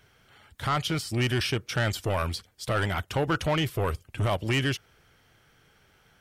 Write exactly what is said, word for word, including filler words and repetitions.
Conscious Leadership Transforms, starting October twenty-fourth, to help leaders